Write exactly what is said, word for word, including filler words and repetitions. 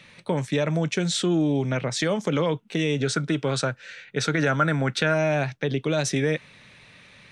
confiar mucho en su narración, fue lo que yo sentí, pues, o sea, eso que llaman en muchas películas así de